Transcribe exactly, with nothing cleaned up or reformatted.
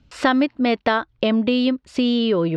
Samit Mehta, M ഡിയും സിഇഒയും